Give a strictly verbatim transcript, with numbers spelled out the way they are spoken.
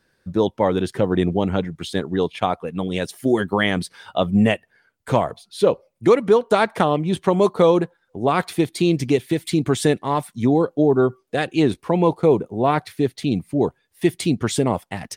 Built Bar that is covered in one hundred percent real chocolate and only has four grams of net carbs. So go to built dot com, use promo code locked fifteen to get fifteen percent off your order. That is promo code locked fifteen for fifteen percent off at